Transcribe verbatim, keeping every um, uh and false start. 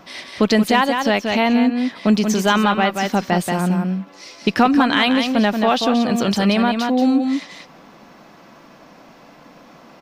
Potenziale zu erkennen und die Zusammenarbeit zu verbessern. Wie kommt man eigentlich von der Forschung ins Unternehmertum?